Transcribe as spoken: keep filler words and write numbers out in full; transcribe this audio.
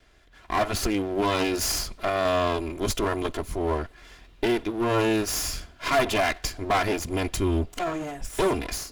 obviously was, um, what's the word I'm looking for? It was hijacked by his mental oh, yes. illness.